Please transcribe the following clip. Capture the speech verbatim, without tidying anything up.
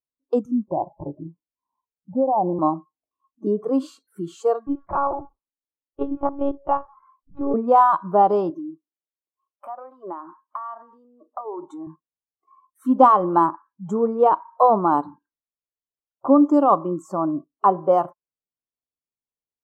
ed interpreti. Geronimo, Dietrich Fischer-Dieskau, Elisabetta Giulia Varedi, Carolina Arlene Oge, Fidalma Giulia Omar, Conte Robinson Alberto